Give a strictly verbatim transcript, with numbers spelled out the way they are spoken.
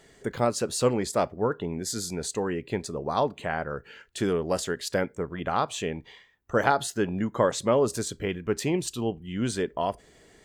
the concept suddenly stopped working. This isn't a story akin to the Wildcat or to a lesser extent the Reed option. Perhaps the new car smell is dissipated, but teams still use it off.